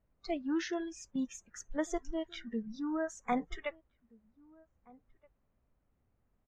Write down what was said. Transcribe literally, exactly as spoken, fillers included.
usually speaks explicitly to the viewers and to the